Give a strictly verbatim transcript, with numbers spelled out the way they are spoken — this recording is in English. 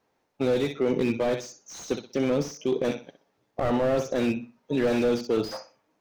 Lalicrum invites Septimus to an amorous and rendezvous.